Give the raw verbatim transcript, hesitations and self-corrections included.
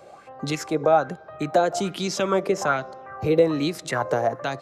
जिसके बाद इताची की समय के साथ हिडन लीफ जाता है ताकि